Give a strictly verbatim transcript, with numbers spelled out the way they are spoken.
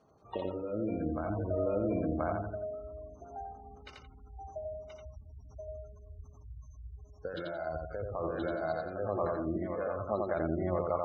Con lớn như mình bán, con lớn như mình bán. Đây là cái phần này là cái phần nhiều, phần cành nhiều.